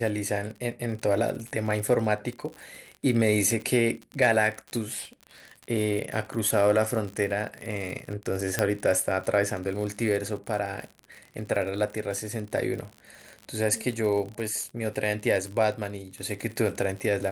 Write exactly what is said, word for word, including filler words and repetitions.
especializa en, en- en todo la- el tema informático y me dice que Galactus eh, ha cruzado la frontera, eh, entonces ahorita está atravesando el multiverso para entrar a la Tierra sesenta y uno. Tú sabes que yo, pues mi otra entidad es Batman y yo sé que tu otra entidad es la